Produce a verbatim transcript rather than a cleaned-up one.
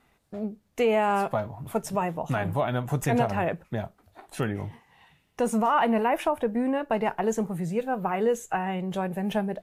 Der zwei Wochen. Vor zwei Wochen. Nein, vor, einer, vor zehn Anderthalb. Tagen. Ja, Entschuldigung. Das war eine Live-Show auf der Bühne, bei der alles improvisiert war, weil es ein Joint Venture mit